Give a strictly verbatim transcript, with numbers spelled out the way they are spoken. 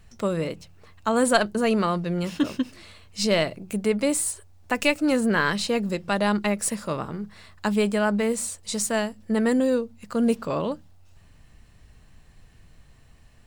Odpověď. Ale za, zajímalo by mě to, že kdybys, tak jak mě znáš, jak vypadám a jak se chovám, a věděla bys, že se nemenuju jako Nicole,